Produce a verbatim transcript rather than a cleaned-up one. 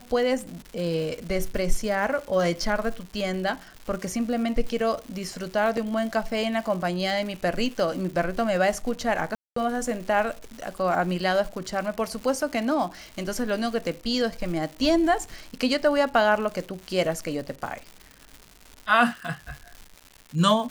puedes eh, despreciar o echar de tu tienda porque simplemente quiero disfrutar de un buen café en la compañía de mi perrito y mi perrito me va a escuchar. ¿Acaso tú vas a sentar a, a mi lado a escucharme? Por supuesto que no. Entonces lo único que te pido es que me atiendas y que yo te voy a pagar lo que tú quieras que yo te pague. Ah, no